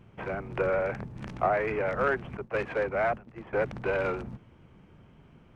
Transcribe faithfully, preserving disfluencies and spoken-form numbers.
And uh, I uh, urged that they say that, and he said, uh,